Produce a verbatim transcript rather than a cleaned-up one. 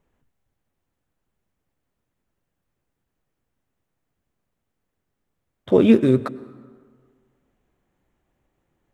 という